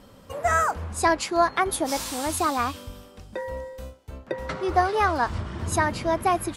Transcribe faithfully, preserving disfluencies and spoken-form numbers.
校车安全地停了下来，绿灯亮了，校车再次